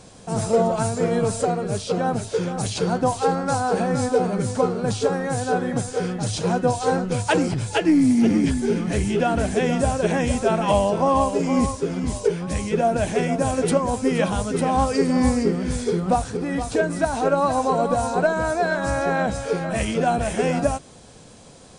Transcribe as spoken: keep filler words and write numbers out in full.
هو امير وصار الاشياء اشهد ان لا حيدر بكل شيء عليم اشهد ان علي علي حیدر حیدر حیدر آقایی حیدر حیدر تو بی همتایی وقتی که زهرا مادرمه حیدر حیدر